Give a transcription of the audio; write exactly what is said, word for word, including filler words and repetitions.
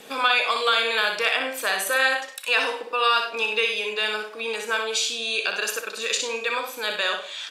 mají online na D M tečka cé zet. Já ho koupila někde jinde na takový neznámější adrese, protože ještě nikde moc nebyl.